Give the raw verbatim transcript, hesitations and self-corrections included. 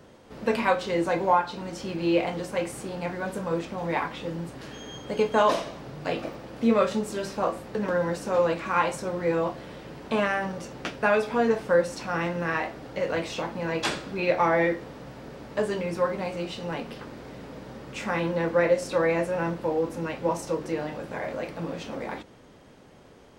the couches, like watching the T V and just like seeing everyone's emotional reactions. Like it felt like the emotions just felt in the room were so like high, so real. And that was probably the first time that it like struck me like we are, as a news organization, like trying to write a story as it unfolds and like while still dealing with our like emotional reaction.